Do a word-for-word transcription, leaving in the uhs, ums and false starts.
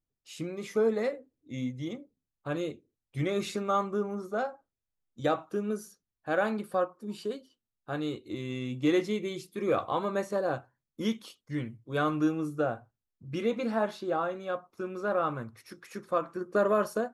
Şimdi şöyle e, diyeyim. Hani güne ışınlandığımızda yaptığımız herhangi farklı bir şey hani e, geleceği değiştiriyor. Ama mesela ilk gün uyandığımızda birebir her şeyi aynı yaptığımıza rağmen küçük küçük farklılıklar varsa